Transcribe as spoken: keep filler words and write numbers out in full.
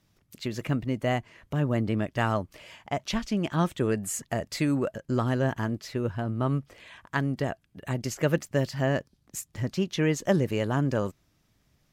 She was accompanied there by Wendy McDowell. Uh, chatting afterwards uh, to Lila and to her mum, and uh, I discovered that her her teacher is Olivia Landell.